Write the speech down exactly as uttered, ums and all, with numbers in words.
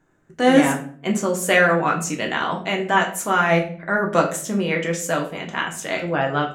This, yeah. Until Sarah wants you to know. And that's why her books to me are just so fantastic. Oh, I love